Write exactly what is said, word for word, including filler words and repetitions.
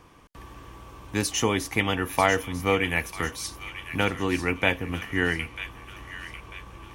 This choice came under fire from voting experts, notably Rebecca Mercuri.